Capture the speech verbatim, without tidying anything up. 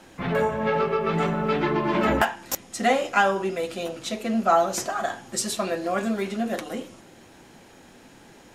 Today I will be making chicken vala stata. This is from the northern region of Italy.